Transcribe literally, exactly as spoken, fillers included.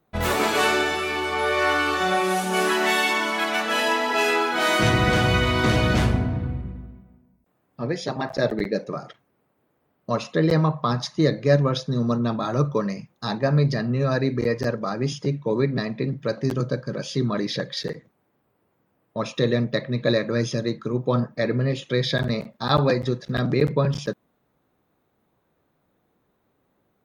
હવે સમાચાર વિગતવાર. ઓસ્ટ્રેલિયામાં પાંચથી અગિયાર વર્ષની ઉંમરના બાળકોને આગામી જાન્યુઆરી બે હજાર બાવીસથી કોવિડ નાઇન્ટીન પ્રતિરોધક રસી મળી શકશે. Australian technical advisory group on એડમિનિસ્ટ્રેશને આ વય જૂથના બે પોઈન્ટ